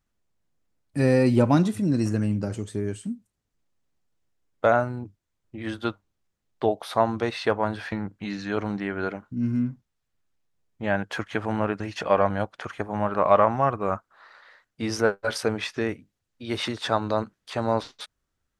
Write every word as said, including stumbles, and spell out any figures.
Ee, yabancı filmleri izlemeyi mi daha çok seviyorsun? Ben yüzde doksan beş yabancı film izliyorum diyebilirim. Hı hı. Yani Türk yapımlarıyla hiç aram yok. Türk yapımlarıyla aram var da izlersem işte Yeşilçam'dan Kemal